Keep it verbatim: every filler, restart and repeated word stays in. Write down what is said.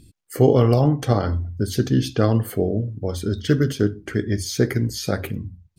For a long time, the city's downfall was attributed to its second sacking.